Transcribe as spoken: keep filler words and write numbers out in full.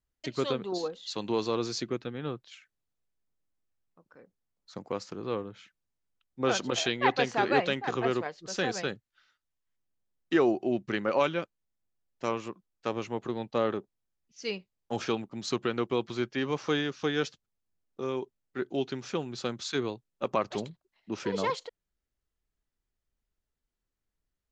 Tipo, são duas. São duas horas e cinquenta minutos. Ok. São quase três horas. Mas, Pronto, mas sim, eu tenho, que, eu tenho que rever o... Sim, sim. Eu, o primeiro... Olha, estavas-me a perguntar... Sim. Um filme que me surpreendeu pela positiva foi, foi este uh, último filme, Missão Impossível. A parte um, do final. Já estou...